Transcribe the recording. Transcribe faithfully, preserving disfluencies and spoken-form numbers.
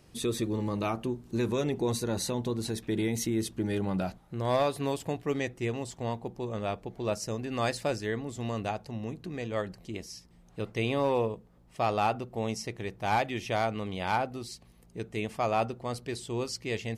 seu segundo mandato, levando em consideração toda essa experiência e esse primeiro mandato? Nós nos comprometemos com a, popula- a população de nós fazermos um mandato muito melhor do que esse. Eu tenho falado com os secretários já nomeados, eu tenho falado com as pessoas que a gente